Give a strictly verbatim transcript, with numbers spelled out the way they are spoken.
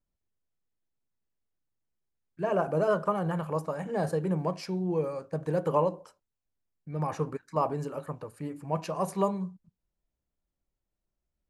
لا لا، بدات اقتنع ان احنا خلاص، طيب احنا سايبين الماتش وتبديلات غلط. امام عاشور بيطلع، بينزل اكرم توفيق في ماتش اصلا.